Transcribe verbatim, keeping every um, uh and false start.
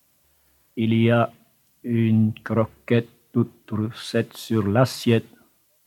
Il y a une croquette toute roussette sur l'assiette.